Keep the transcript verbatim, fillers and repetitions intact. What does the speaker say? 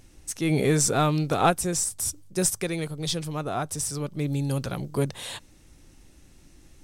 asking is um, the artist, just getting recognition from other artists is what made me know that I'm good.